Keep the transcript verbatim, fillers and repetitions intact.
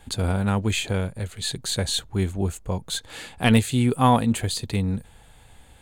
to her, and I wish her every success with Wolfbox. And if you are interested in